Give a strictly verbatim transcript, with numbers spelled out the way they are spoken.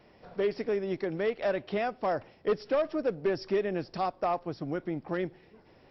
basically that you can make at a campfire. It starts with a biscuit and is topped off with some whipping cream.